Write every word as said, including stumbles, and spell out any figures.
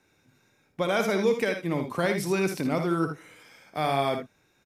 But as I look at, you know, Craigslist and other uh,